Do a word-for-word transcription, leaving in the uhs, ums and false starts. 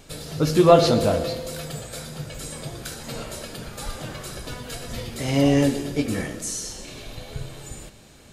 Let's do lunch sometimes. And ignorance.